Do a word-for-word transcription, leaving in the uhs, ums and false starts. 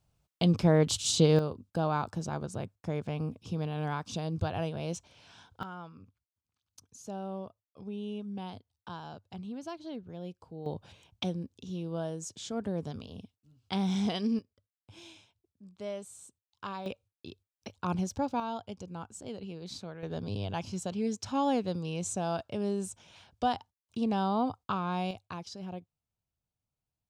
encouraged to go out because I was like craving human interaction. But anyways, um, so we met up and he was actually really cool and he was shorter than me. And this, I, on his profile, it did not say that he was shorter than me. It actually said he was taller than me. So it was, but you know, I actually had a